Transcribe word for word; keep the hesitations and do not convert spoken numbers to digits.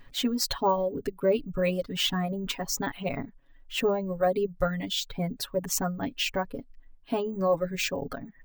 She was tall, with a great braid of shining chestnut hair, showing ruddy burnished tints where the sunlight struck it, hanging over her shoulder.